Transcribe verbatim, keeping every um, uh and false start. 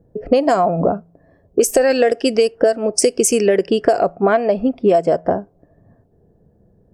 देखने ना आऊँगा। इस तरह लड़की देखकर मुझसे किसी लड़की का अपमान नहीं किया जाता।